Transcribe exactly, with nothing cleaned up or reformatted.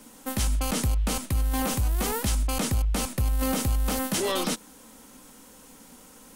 was